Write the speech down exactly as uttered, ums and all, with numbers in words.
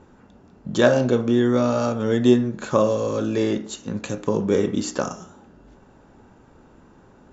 Jalan Gembira Meridian College and Keppel Bay Vista